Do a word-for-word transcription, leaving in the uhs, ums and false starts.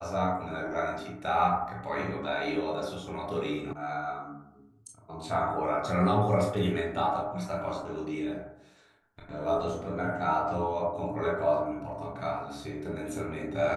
casa, come nelle grandi città, che poi vabbè io adesso sono a Torino, ehm, non c'è ancora, cioè non ho ancora sperimentata questa cosa, devo dire. Eh, vado al supermercato, compro le cose, me le porto a casa, sì, tendenzialmente.